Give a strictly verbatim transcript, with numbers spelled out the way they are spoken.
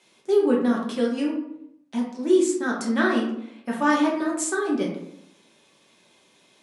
They would not kill you, at least not tonight, if I had not signed it.